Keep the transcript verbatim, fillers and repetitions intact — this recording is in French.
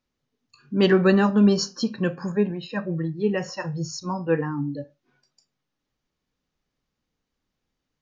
Mais le bonheur domestique ne pouvait lui faire oublier l'asservissement de l'Inde.